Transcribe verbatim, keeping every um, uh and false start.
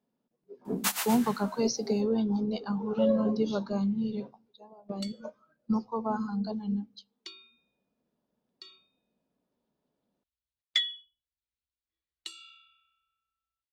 wumvaga ko yasigaye wenyine ahure n'undi baganire ku byababayeho n'uko bahangana nabyo